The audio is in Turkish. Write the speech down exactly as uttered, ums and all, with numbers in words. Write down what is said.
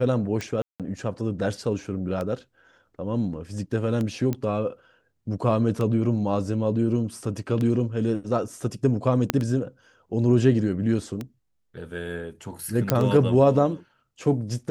falan boş ver. üç haftadır ders çalışıyorum birader. Tamam mı? Fizikte falan bir şey yok. Daha mukavemet alıyorum, malzeme alıyorum, statik alıyorum. Hele za- statikte mukavemette bizim Onur Hoca giriyor biliyorsun. Evet, çok Ve sıkıntı o kanka adam. bu adam çok cidden